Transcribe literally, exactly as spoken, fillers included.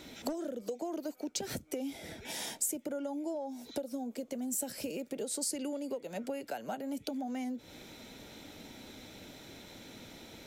Gordo, gordo, ¿escuchaste? Se prolongó. Perdón que te mensajé, pero sos el único que me puede calmar en estos momentos.